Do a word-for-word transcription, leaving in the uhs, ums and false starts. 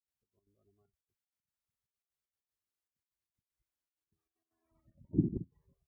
secondo la marca.